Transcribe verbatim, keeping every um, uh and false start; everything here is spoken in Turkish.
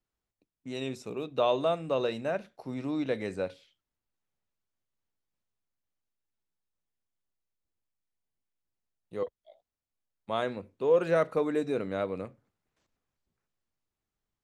Yeni bir soru. Daldan dala iner, kuyruğuyla gezer. Yok. Maymun. Doğru cevap kabul ediyorum ya bunu.